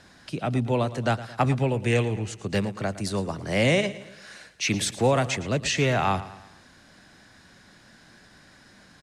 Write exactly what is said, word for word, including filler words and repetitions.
aby, bola teda, aby bolo Bielorusko demokratizované, čím skôr a čím lepšie a